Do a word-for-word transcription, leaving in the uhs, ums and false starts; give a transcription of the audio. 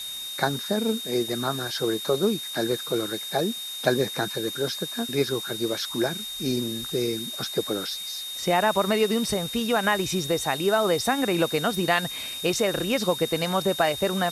cáncer eh, de mama sobre todo, y tal vez colorectal, tal vez cáncer de próstata, riesgo cardiovascular y de osteoporosis. Se hará por medio de un sencillo análisis de saliva o de sangre y lo que nos dirán es el riesgo que tenemos de padecer una